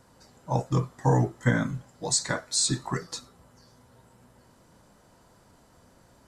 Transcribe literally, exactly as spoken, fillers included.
of the pearl pin was kept secret.